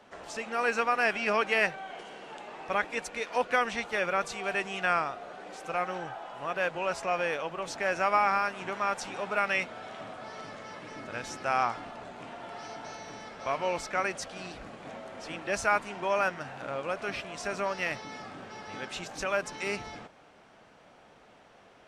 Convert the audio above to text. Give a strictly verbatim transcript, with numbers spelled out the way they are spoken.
V signalizované výhodě prakticky okamžitě vrací vedení na stranu Mladé Boleslavi. Obrovské zaváhání domácí obrany trestá Pavol Skalický svým desátým gólem v letošní sezóně. Nejlepší střelec i